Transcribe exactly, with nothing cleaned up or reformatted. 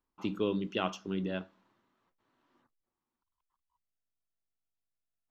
Mi piace come idea.